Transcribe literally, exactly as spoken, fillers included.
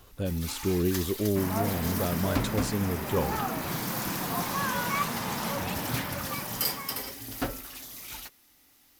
Then the story was all wrong about my tossing the dog.